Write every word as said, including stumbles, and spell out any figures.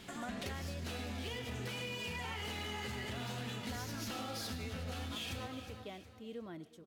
അവസാനിപ്പിക്കാൻ തീരുമാനിച്ചു.